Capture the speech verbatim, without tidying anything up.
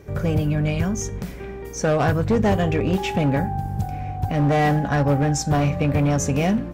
cleaning your nails. So I will do that under each finger, and then I will rinse my fingernails again